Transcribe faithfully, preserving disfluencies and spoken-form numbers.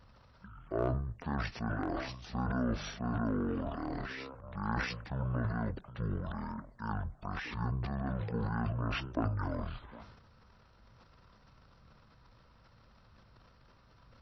Antes de las cero cero horas de este uno de octubre, el presidente del gobierno español